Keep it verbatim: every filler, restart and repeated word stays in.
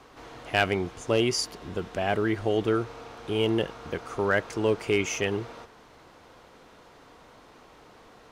Having placed the battery holder in the correct location,